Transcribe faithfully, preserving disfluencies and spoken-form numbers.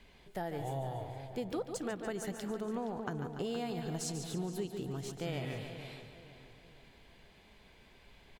です。でどっちもやっぱり先ほど の, あの エーアイ の話に紐づいていまして、